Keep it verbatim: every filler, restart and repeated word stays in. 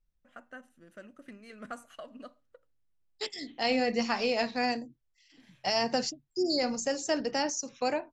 حتى في فلوكة في النيل مع اصحابنا. ايوه دي حقيقة فعلا. آه طب شفتي مسلسل بتاع الصفارة؟